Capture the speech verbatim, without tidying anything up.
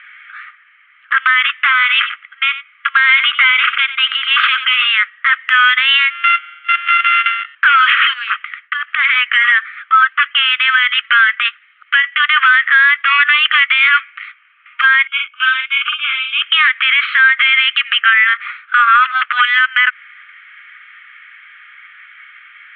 हमारी तारीफ मैं तुम्हारी तारीफ करने के लिए शुक्रिया। अब दोनों ही ओह स्वीट, तू तो है कला, वो तो कहने वाली बात है, पर तूने वहाँ दोनों ही कहते हम बाने बाने भी जाएंगे क्या तेरे साथ रह के बिगड़ना। हाँ वो बोलना मेरा